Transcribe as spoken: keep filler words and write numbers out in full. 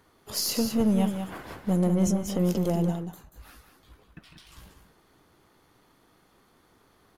Survenir dans la maison familiale.